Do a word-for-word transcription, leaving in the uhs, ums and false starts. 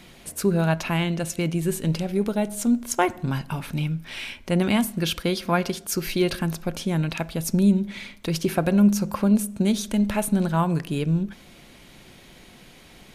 Zuhörer teilen, dass wir dieses Interview bereits zum zweiten Mal aufnehmen. Denn im ersten Gespräch wollte ich zu viel transportieren und habe Jasmin durch die Verbindung zur Kunst nicht den passenden Raum gegeben.